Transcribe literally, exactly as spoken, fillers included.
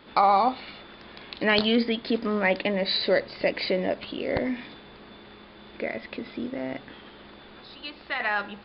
off, and I usually keep them like in a short section up here. You guys can see that. Once you get set up, you